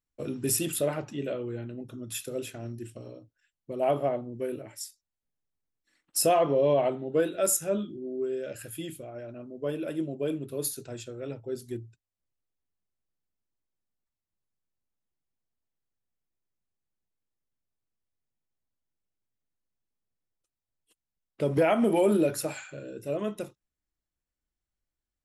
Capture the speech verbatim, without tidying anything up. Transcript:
البي سي بصراحة تقيلة قوي، يعني ممكن ما تشتغلش عندي، ف بلعبها على الموبايل احسن. صعبة اه، على الموبايل اسهل وخفيفة، يعني على الموبايل اي موبايل متوسط هيشغلها كويس جدا. طب يا عم بقول لك صح، طالما انت